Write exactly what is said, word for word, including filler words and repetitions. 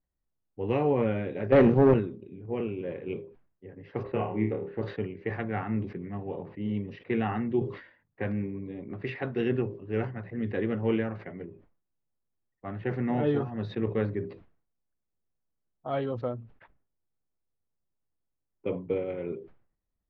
والله هو الأداء اللي هو اللي هو ال- ال- يعني الشخص العبيط أو الشخص اللي في حاجة عنده في دماغه أو في مشكلة عنده، كان مفيش حد غير غير أحمد حلمي تقريبا هو اللي يعرف يعمله. فأنا شايف إن هو ايوه، بصراحة مثله كويس جدا. ايوه فعلا. طب